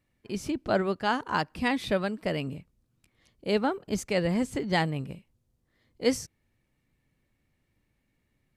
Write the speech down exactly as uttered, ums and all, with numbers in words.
इसी पर्व का आख्यान श्रवण करेंगे एवं इसके रहस्य जानेंगे। इस